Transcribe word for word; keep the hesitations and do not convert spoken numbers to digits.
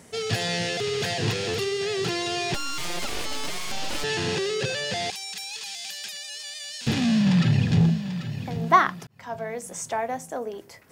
And that covers the Stardust Elite.